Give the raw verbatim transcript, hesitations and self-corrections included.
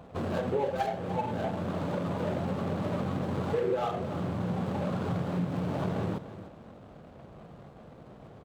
and go back and come back. There you go.